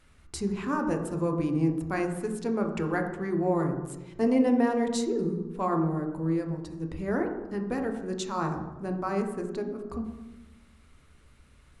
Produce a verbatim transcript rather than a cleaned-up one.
to habits of obedience by a system of direct rewards, and in a manner too far more agreeable to the parent and better for the child than by a system of